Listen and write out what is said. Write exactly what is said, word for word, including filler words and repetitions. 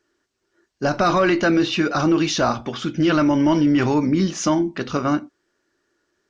La parole est à Monsieur Arnaud Richard, pour soutenir l'amendement numéro mille cent quatre-vingts.